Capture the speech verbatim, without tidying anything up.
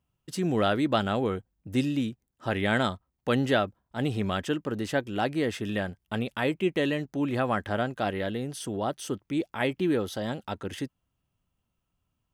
ताची मुळावी बांदावळ दिल्ली, हरियाणा, पंजाब आनी हिमाचल प्रदेशाक लागीं आशिल्ल्यान आनी आयटी टॅलंट पूल ह्या वाठारांत कार्यालयीन सुवात सोदपी आयटी वेवसायांक आकर्शीत